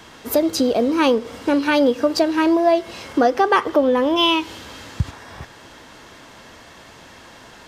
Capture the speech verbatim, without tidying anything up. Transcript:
Dân trí ấn hành năm hai nghìn không trăm hai mươi. Mời các bạn cùng lắng nghe.